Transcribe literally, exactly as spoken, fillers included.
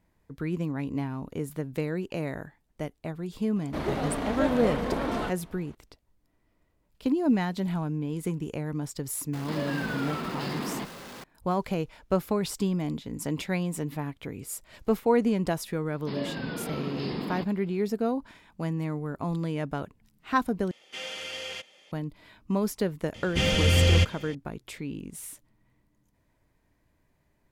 breathing right now is the very air that every human that has ever lived has breathed. Can you imagine how amazing the air must have smelled when there were no cars? Well, okay, before steam engines and trains and factories, before the Industrial Revolution, say five hundred years ago, when there were only about half a billion, when most of the earth was still covered by trees.